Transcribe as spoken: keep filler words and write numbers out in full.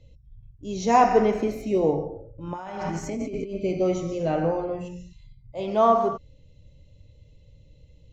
e já beneficiou mais de cento e trinta e dois mil alunos em nove